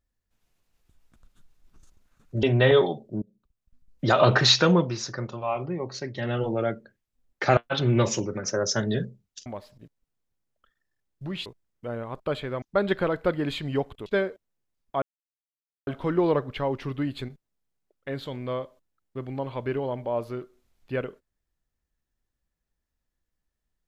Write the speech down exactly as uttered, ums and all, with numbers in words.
Ne, ne o- ya akışta mı bir sıkıntı vardı yoksa genel olarak karar nasıldı mesela sence? bahsedeyim. Bu iş yani hatta şeyden bence karakter gelişimi yoktu. İşte al- alkollü olarak uçağı uçurduğu için en sonunda ve bundan haberi olan bazı diğer